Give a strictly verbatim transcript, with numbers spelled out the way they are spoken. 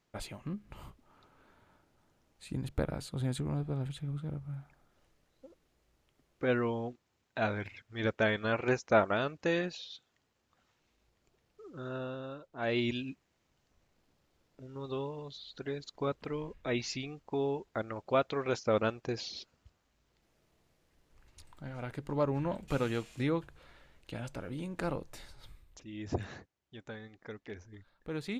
oración. Sin esperas, o sea, seguro para la fecha que buscar. Pero, a ver, mira, también hay restaurantes. Uh, hay uno, dos, tres, cuatro. Hay cinco, ah, no, cuatro restaurantes. Ay, habrá que probar uno, pero yo digo que van a estar bien carotes. Sí, sí, yo también creo que sí. Pero sí,